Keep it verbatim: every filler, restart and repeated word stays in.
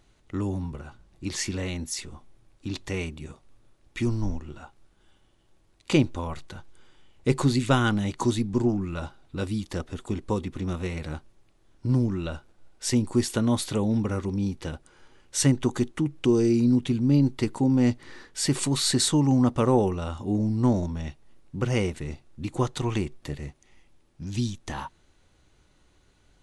l'ombra, il silenzio, il tedio, più nulla. Che importa? È così vana e così brulla la vita per quel po' di primavera. Nulla, se in questa nostra ombra romita sento che tutto è inutilmente come se fosse solo una parola o un nome, breve, di quattro lettere. Vita.